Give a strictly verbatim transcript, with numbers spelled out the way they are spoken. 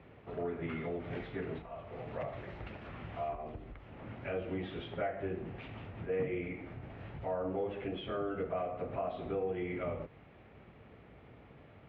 for the old Fitzgibbons Hospital property. Um, as we suspected, they are most concerned about the possibility of